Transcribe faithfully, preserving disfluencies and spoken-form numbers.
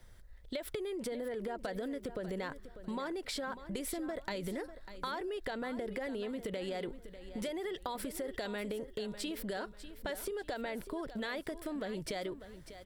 Lieutenant general గా పదోన్నతి పొందిన మానెక్ షా డిసెంబర్ ఐదున ఆర్మీ కమాండర్ గా నియమితుడయ్యారు. General officer commanding in chief గా పశ్చిమ కమాండ్ కు నాయకత్వం వహించారు.